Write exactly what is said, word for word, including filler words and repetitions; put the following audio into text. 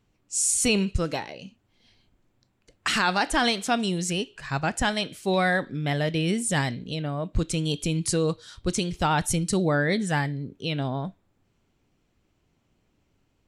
simple guy. Have a talent for music, have a talent for melodies and, you know, putting it into, putting thoughts into words and, you know,